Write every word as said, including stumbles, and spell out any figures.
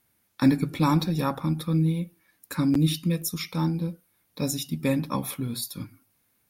Eine geplante Japan-Tournee kam nicht mehr zustande, da sich die Band auflöste.